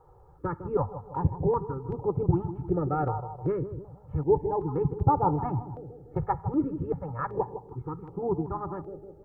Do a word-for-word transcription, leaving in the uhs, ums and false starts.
Tá aqui, ó, as contas dos contribuintes que mandaram. Gente, chegou o final do mês, tem que pagar, não tem? Você ficar quinze dias sem água, isso é um absurdo, então nós vamos...